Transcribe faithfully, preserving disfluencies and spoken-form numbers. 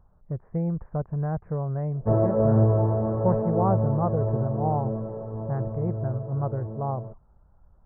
It seemed such a natural name to give her, for she was a mother to them all, and gave them a mother's love.